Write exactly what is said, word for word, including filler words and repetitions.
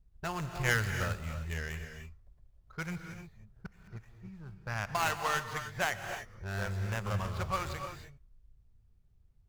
No one cares about you, Jerry. Couldn't... If he's as bad... My words exactly. Uh, never mind. Supposing...